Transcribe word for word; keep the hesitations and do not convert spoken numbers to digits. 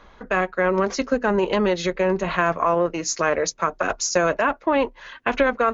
background, once you click on the image, you're going to have all of these sliders pop up. So at that point, after I've gone